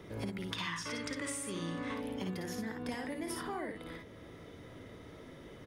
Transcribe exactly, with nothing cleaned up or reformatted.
and be cast into the sea, and does not doubt in his heart,